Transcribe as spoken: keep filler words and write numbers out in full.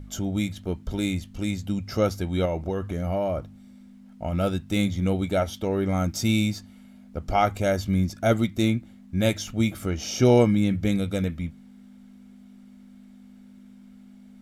two weeks, but please, please do trust that we are working hard on other things. You know, we got storyline teas. The podcast means everything. Next week, for sure, me and Bing are going to be